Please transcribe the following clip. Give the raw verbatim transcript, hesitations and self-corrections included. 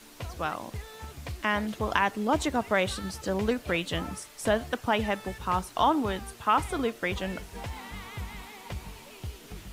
as well. And we'll add logic operations to the loop regions so that the playhead will pass onwards past the loop region